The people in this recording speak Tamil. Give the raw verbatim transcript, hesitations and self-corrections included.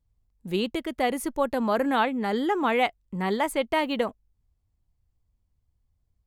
வீட்டுக்கு தரிசு போட்ட மறுநாள் நல்ல மழை, நல்லா செட் ஆகிடும்.